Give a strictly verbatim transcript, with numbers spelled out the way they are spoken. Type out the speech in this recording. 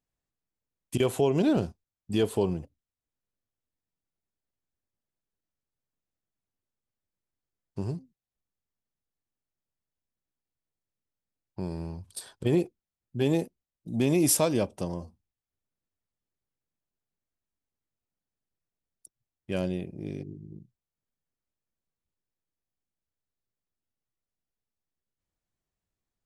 Diaformine mi? Diaformin. Hı hı. Hmm. Beni beni beni ishal yaptı ama. Yani